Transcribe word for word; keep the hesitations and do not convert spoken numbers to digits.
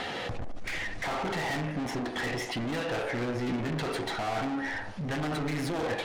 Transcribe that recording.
Kaputte Hemden sind prädestiniert dafür, sie im Winter zu tragen, wenn man sowieso etwas